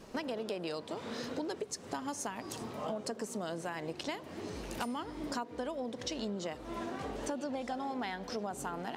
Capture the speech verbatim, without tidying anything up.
geri geliyordu. Bunda bir tık daha sert, orta kısmı özellikle, ama katları oldukça ince. Tadı vegan olmayan kruvasanlara